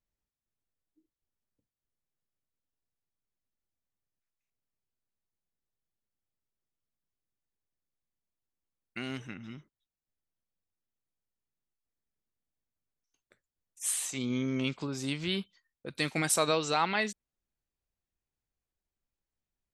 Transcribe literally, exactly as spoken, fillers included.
Uhum. Sim, inclusive eu tenho começado a usar, mas